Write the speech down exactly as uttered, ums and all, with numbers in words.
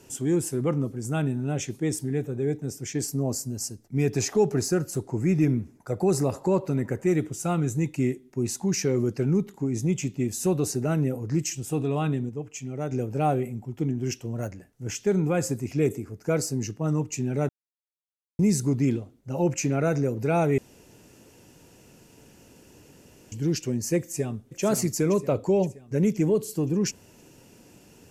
Osvojil srebrno priznanje na naši pesmi leta devetnajststo šestinosemdeset. Mi je težko pri srcu, ko vidim, kako z lahkoto nekateri posamezniki poizkušajo v trenutku izničiti vso dosedanje odlično sodelovanje med občino Radlje ob Dravi in kulturnim društvom Radlje. V štiriindvajsetih letih, odkar sem župan občine Radlje, ni zgodilo, da občina Radlje ob Dravi društvo in sekcijam, včasih celo tako, da niti vodstvo društva